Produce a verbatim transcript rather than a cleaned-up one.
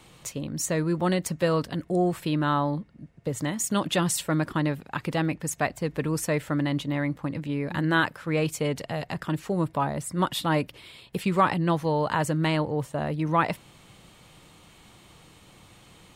team. So we wanted to build an all-female business, not just from a kind of academic perspective, but also from an engineering point of view. And that created a, a kind of form of bias, much like if you write a novel as a male author, you write a